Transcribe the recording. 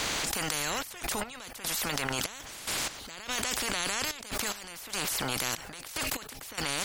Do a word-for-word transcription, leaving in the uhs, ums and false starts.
텐데요. 술 종류 맞춰주시면 됩니다. 나라마다 그 나라를 대표하는 술이 있습니다. 멕시코 특산의